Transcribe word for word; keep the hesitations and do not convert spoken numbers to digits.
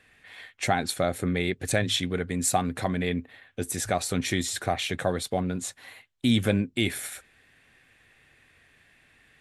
transfer for me. It potentially would have been Son coming in, as discussed on Tuesday's Clash of Correspondence, even if